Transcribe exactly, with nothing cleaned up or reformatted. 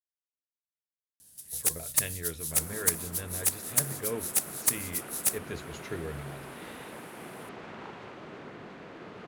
for about ten years of my marriage, and then I just had to go see if this was true or not.